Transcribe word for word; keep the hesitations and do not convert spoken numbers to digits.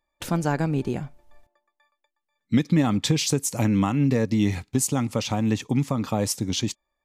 von Saga Media. Mit mir am Tisch sitzt ein Mann, der die bislang wahrscheinlich umfangreichste Geschichte